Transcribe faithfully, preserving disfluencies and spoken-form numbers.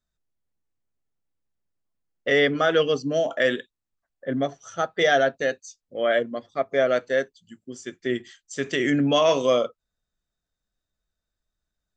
Et malheureusement, elle, elle m'a frappé à la tête. Ouais, elle m'a frappé à la tête. Du coup, c'était, c'était une mort. euh,